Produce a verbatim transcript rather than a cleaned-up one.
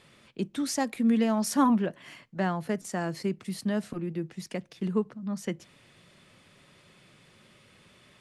Et tout ça cumulé ensemble, ben en fait, ça a fait plus neuf au lieu de plus quatre kilos pendant cette